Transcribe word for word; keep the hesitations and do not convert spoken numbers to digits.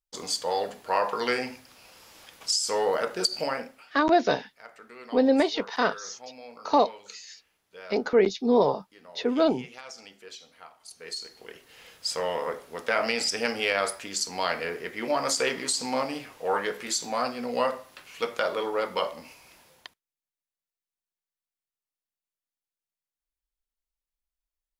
installed properly. So at this point, however, after doing when the measure passed, Cox encouraged Moore you know, to run. He has an efficient house, basically. So what that means to him, he has peace of mind. If you want to save you some money or get peace of mind, you know what? Flip that little red button.